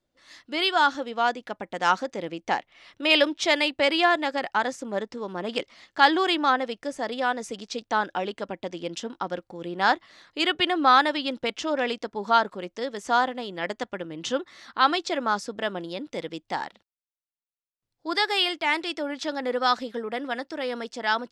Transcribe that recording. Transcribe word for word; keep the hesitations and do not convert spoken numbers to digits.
விரிவாக விவாதிக்கப்பட்டதாக தெரிவித்தார். மேலும் சென்னை பெரியார் நகர் அரசு மருத்துவமனையில் கல்லூரி மாணவிக்கு சரியான சிகிச்சை தான் அளிக்கப்பட்டது என்றும் அவர் கூறினார். இருப்பினும் மாணவியின் பெற்றோர் அளித்த புகார் குறித்து விசாரணை நடத்தப்படும் என்றும் அமைச்சர் மா சுப்பிரமணியன் தெரிவித்தார். உதகையில் டான்டி தொழிற்சங்க நிர்வாகிகளுடன் வனத்துறை அமைச்சர் ராம